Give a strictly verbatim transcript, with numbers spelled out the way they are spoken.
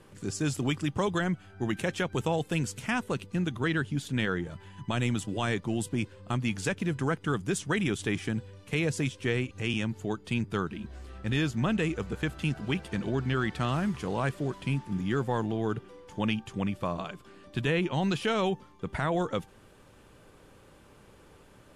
This is the weekly program where we catch up with all things Catholic in the greater Houston area. My name is Wyatt Goolsby. I'm the executive director of this radio station, K S H J A M fourteen thirty. And it is Monday of the fifteenth week in Ordinary Time, July fourteenth in the year of our Lord, twenty twenty-five. Today on the show, the power of